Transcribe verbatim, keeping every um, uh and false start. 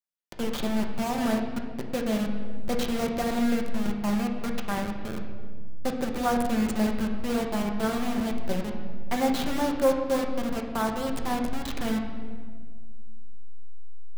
She can recall much of the giving that she had done in return almost for childhood, that the blessings might be filled by her iniquity, and that she might go forth in her father's house in strength